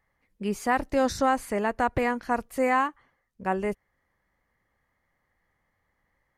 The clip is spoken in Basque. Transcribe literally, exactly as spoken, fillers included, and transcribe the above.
Gizarte osoa zelatapean jartzea galdetzen.